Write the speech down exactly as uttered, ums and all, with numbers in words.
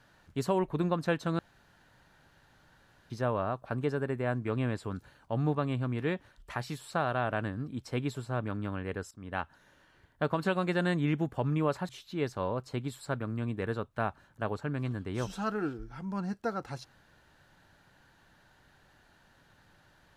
이 서울고등검찰청은 기자와 관계자들에 대한 명예훼손, 업무방해 혐의를 다시 수사하라라는 이 재기수사 명령을 내렸습니다. 검찰 관계자는 일부 법리와 사실 취지에서 재기수사 명령이 내려졌다라고 설명했는데요. 수사를 한번 했다가 다시